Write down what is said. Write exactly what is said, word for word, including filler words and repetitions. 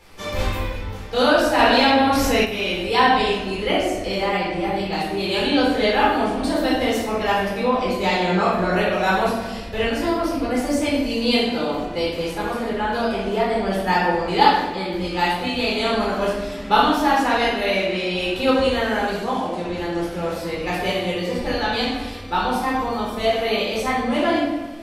Todos sabíamos eh, que el día veintitrés era el día de Castilla y León y lo celebramos muchas veces porque era festivo. Este año no, lo recordamos, pero no sabemos si con ese sentimiento de que estamos celebrando el día de nuestra comunidad, el de Castilla y León. Bueno, pues vamos a saber de, de qué opinan ahora mismo o qué opinan nuestros eh, castellanos y leoneses, pero también vamos a conocer eh, esa nueva